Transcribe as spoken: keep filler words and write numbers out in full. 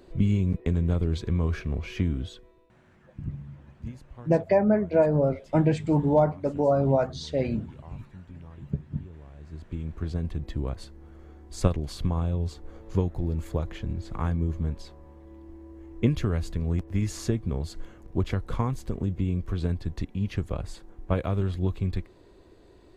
being in another's emotional shoes. The camel driver understood what the boy was saying. We often do not even realize is being presented to us. Subtle smiles, vocal inflections, eye movements. Interestingly, these signals, which are constantly being presented to each of us by others looking to